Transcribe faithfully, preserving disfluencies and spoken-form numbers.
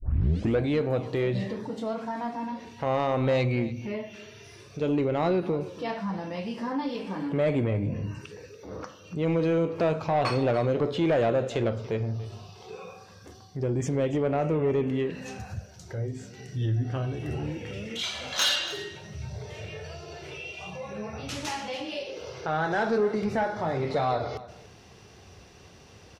लगी है बहुत तेज। तो कुछ और खाना खाना। हाँ मैगी है, जल्दी बना दे। तो क्या खाना, मैगी खाना, ये खाना? Maggi Maggi. ये मुझे उतना खास नहीं लगा, मेरे को चीला ज़्यादा अच्छे लगते हैं। जल्दी से मैगी बना दो मेरे लिए। गाइस ये भी खा लेंगे। हाँ ना, तो रोटी के साथ खाएंगे चार।